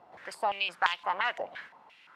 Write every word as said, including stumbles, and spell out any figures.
The sun is back on Earth.